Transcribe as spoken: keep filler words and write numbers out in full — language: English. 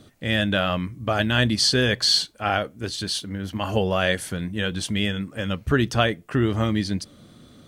And um, by ninety-six, I, that's just, I mean, it was my whole life, and, you know, just me and, and a pretty tight crew of homies. And